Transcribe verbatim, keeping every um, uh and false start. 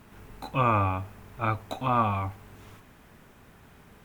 ቋ አቋ